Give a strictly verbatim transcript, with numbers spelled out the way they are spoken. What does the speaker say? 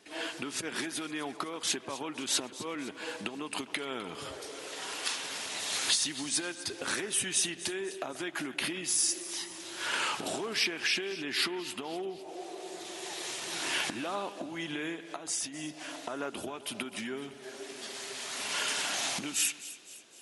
de faire résonner encore ces paroles de saint Paul dans notre cœur. Si vous êtes ressuscités avec le Christ, recherchez les choses d'en haut, là où il est assis à la droite de Dieu. Ne